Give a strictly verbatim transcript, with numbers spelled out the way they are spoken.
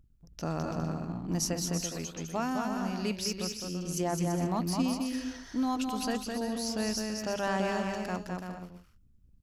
не се случва и това, липсват и изяви за емоции, но общо взето се старая така